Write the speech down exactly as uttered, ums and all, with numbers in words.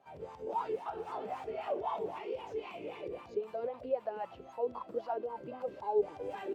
Sem dó nem piedade, fogo cruzado no pinga-fogo.